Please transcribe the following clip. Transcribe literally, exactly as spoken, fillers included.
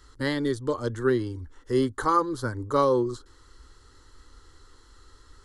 Man is but a dream. He comes and goes.